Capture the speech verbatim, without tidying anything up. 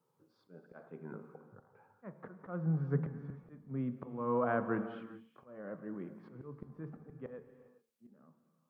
Smith got taken in the fourth round. Yeah, Kirk Cousins is a consistently below average player every week, so he'll consistently get, you know,